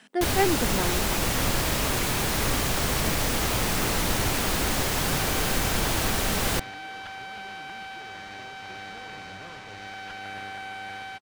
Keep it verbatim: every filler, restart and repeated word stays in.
They're friends of mine.